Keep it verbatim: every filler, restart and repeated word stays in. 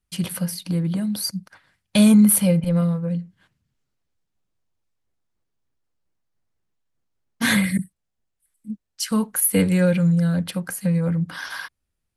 Yeşil fasulye biliyor musun? En sevdiğim ama böyle. Çok seviyorum ya, çok seviyorum.